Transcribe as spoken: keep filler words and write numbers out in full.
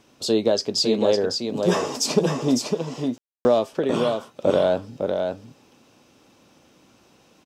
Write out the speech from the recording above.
So you guys could see so him later. See him later. It's gonna be, it's gonna be rough, pretty rough. But uh, but uh.